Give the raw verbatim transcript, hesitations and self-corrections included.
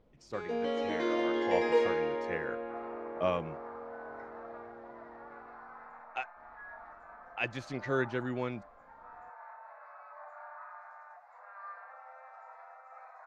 it's starting to tear. Our cloth is starting to tear. Um, I, I just encourage everyone